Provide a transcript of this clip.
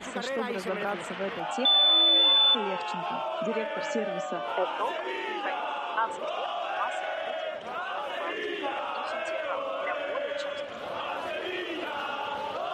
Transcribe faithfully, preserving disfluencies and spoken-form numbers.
чтобы разобраться в этой теме, Левченко, директор сервиса Apple, пятнадцать лет массовых